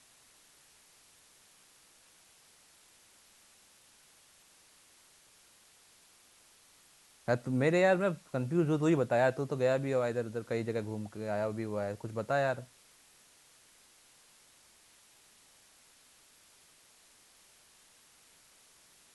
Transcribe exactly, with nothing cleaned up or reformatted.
यार तुम मेरे यार मैं कंफ्यूज हूँ, तू ही बताया, तू तो गया भी हुआ इधर उधर कई जगह घूम के आया भी हुआ है, कुछ बता यार।